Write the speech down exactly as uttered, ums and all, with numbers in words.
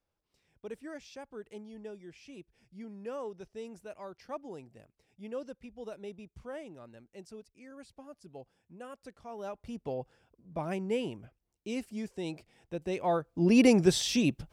But if you're a shepherd and you know your sheep, you know the things that are troubling them. You know the people that may be preying on them. And so it's irresponsible not to call out people by name if you think that they are leading the sheep